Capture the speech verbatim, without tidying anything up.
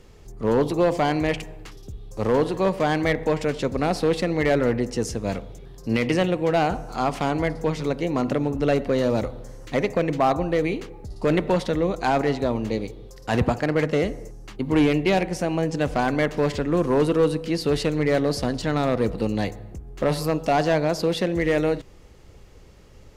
రోజుకో fan made రోజుకో fan made poster చొప్పున సోషల్ మీడియాలో రిలీజ్ చేసేవారు. నెటిజన్లు కూడా ఆ ఫ్యాన్ మేడ్ పోస్టర్లకి మంత్రముగ్ధులైపోయేవారు. అయితే కొన్ని బాగుండేవి, కొన్ని పోస్టర్లు యావరేజ్గా ఉండేవి. అది పక్కన పెడితే ఇప్పుడు ఎన్టీఆర్కి సంబంధించిన ఫ్యాన్ మేడ్ పోస్టర్లు రోజు రోజుకి సోషల్ మీడియాలో సంచలనాలు రేపుతున్నాయి. ప్రస్తుతం తాజాగా సోషల్ మీడియాలో